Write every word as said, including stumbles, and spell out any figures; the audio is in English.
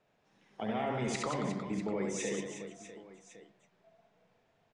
An army is coming, the boy said.